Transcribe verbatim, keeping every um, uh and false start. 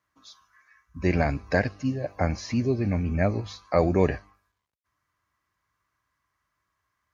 de la Antártida han sido denominados aurora.